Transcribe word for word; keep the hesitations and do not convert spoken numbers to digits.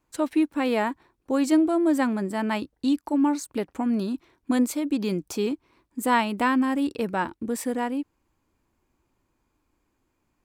शपिफाइआ बयजोंबो मोजां मोनजानाय इ कमार्स प्लेटफर्मनि मोनसे बिदिन्थि, जाय दानारि एबा बोसोरारि